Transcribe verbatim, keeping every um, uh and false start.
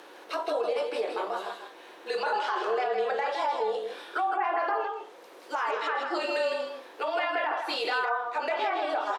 ผ้าปูนี่ได้เปลี่ยนบ้างปะคะหรือมาตรฐานโรงแรมนี้มันได้แค่นี้โรงแรมเราต้องหลายพันคืนนึงโรงแรมระดับสี่ดาวทำได้แค่นี้เหรอคะ